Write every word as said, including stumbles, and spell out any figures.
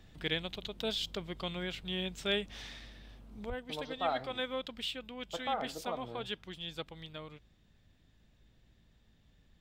gry, no to to też to wykonujesz mniej więcej. Bo jakbyś Może tego tak. nie wykonywał, to byś się odłączył tak, i byś tak, w samochodzie później zapominał.